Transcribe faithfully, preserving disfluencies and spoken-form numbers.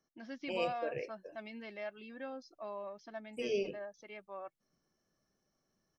No sé si Es vos sos correcto. también de leer libros o solamente viste Sí, la serie por...